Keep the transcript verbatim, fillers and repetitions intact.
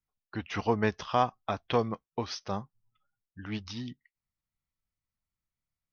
que tu remettras à Tom Austin, lui dit